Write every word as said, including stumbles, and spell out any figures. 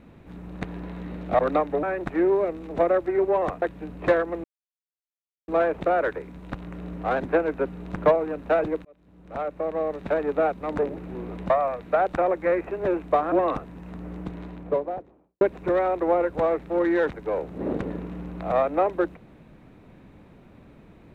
Our number one, you and whatever you want. Elected chairman last Saturday. I intended to call you and tell you, but I thought I ought to tell you that number. Uh, that delegation is behind one. So that switched around to what it was four years ago. Uh, number two.